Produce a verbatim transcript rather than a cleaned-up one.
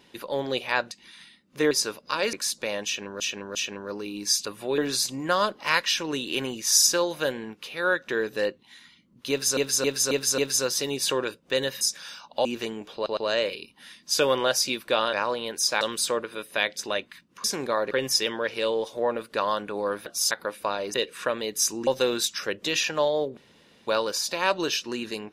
we've only had there's of Isaac expansion released. There's not actually any Sylvan character that gives gives gives gives gives us any sort of benefits leaving play. So unless you've got Valiant some sort of effect like Isengard, Prince Imrahil, Horn of Gondor, sacrifice it from its all those traditional, well-established leaving